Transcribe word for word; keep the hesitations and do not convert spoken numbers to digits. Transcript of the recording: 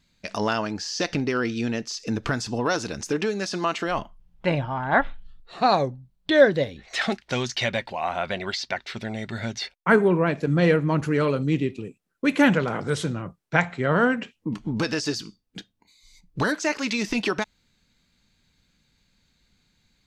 allowing secondary units in the principal residence. They're doing this in Montreal. They are? How dare they? Don't those Quebecois have any respect for their neighborhoods? I will write the mayor of Montreal immediately. We can't allow this in our backyard. But this is... Where exactly do you think you're back?